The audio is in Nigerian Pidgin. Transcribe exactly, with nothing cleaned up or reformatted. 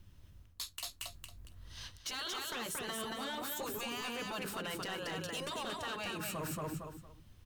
Jollof rice na one food wey everybody for Naija like, e no matter where you from.